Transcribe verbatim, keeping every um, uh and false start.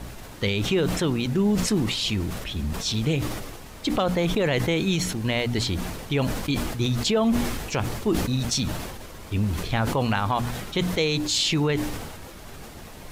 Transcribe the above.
地叶作为女子受聘之礼。这包地叶内底意思呢，就是中一二种绝不依止。因为听讲啦吼，这地树的